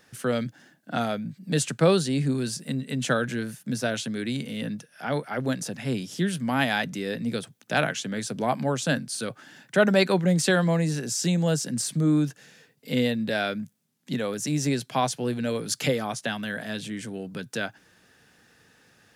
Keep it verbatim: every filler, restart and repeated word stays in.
from um, Mister Posey, who was in, in charge of Miss Ashley Moody, and I, I went and said, hey, here's my idea. And he goes, that actually makes a lot more sense. So I tried to make opening ceremonies as seamless and smooth and, um, you know, as easy as possible, even though it was chaos down there as usual. But uh,